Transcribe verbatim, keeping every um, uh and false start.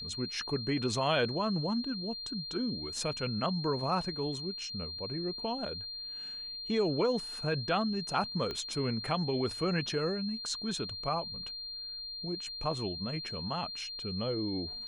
which could be desired, one wondered what to do with such a number of articles which nobody required. Here wealth had done its utmost to encumber with furniture an exquisite apartment, which puzzled nature much to know